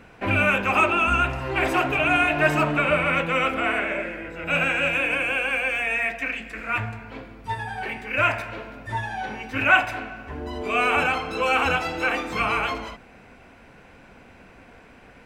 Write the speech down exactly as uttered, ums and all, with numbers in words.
Voilà, voilà,